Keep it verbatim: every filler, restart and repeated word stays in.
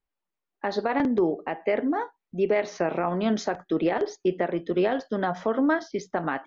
Es varen dur a terme diverses reunions sectorials i territorials d'una forma sistemàtica.